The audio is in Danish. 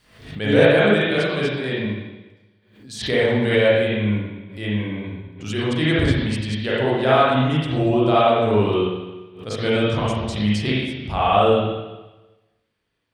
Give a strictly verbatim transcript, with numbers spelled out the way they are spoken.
Men hvad er det, hvad med sådan en, skal hun være en, en du siger måske ikke pessimistisk, jeg går, jeg i mit hoved, der er noget, der skal være noget konstruktivitet, parret